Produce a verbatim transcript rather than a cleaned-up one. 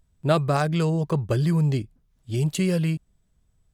నా బ్యాగ్లో ఒక బల్లి ఉంది. ఏం చెయ్యాలి?